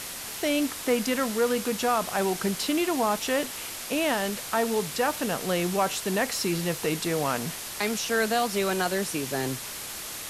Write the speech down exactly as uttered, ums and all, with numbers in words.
think they did a really good job. I will continue to watch it, and I will definitely watch the next season if they do one. I'm sure they'll do another season.